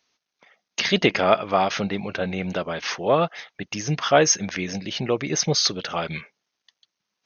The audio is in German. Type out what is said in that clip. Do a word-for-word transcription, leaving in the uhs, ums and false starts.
Kritiker warfen dem Unternehmen dabei vor, mit diesem Preis im Wesentlichen Lobbyismus zu betreiben.